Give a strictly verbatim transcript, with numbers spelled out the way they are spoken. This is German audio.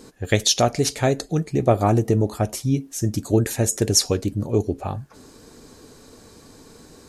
Rechtsstaatlichkeit und liberale Demokratie sind die Grundfeste des heutigen Europa.